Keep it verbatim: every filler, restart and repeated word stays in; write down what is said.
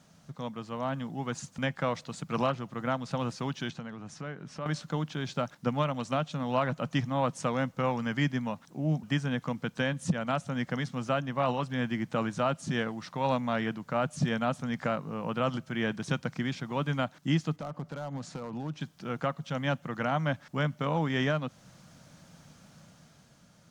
visokom obrazovanju uvesti ne kao što se predlaže u programu samo za sveučilišta, nego za sve, sva visoka učilišta, da moramo značajno ulagati, a tih novaca u M P O-u ne vidimo, u dizanje kompetencija nastavnika. Mi smo zadnji val ozbiljne digitalizacije u školama i edukacije nastavnika odradili prije desetak i više godina. I isto tako trebamo se odlučiti kako ćemo mijenjati programe. U M P O-u je jedan od